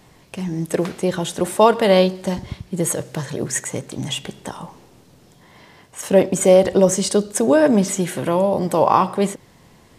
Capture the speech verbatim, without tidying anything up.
Du kannst darauf vorbereiten, wie das etwa aussieht in einem Spital. Es freut mich sehr, hörst du zu. Wir sind froh und auch angewiesen,